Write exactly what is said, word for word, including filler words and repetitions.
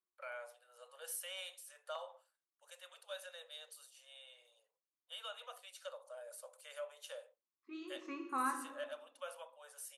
para as meninas adolescentes e tal, porque tem muito mais elementos de... E aí não é nem uma crítica não, tá? É só porque realmente é. Sim, é, sim, claro. É, é muito mais uma coisa assim,